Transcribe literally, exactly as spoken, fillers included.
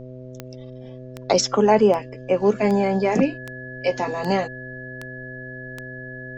Aizkolariak egur gainean jarri, eta lanean.